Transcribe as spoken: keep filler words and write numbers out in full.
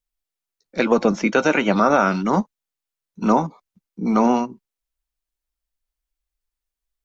El botoncito de rellamada, ¿no? no, no.